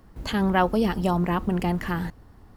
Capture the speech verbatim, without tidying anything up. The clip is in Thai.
ทางเราก็อยากยอมรับเหมือนกันค่ะ